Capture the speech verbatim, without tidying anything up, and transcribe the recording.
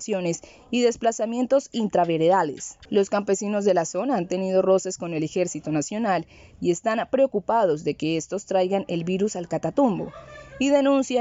y desplazamientos intraveredales. Los campesinos de la zona han tenido roces con el Ejército Nacional y están preocupados de que estos traigan el virus al Catatumbo y denuncian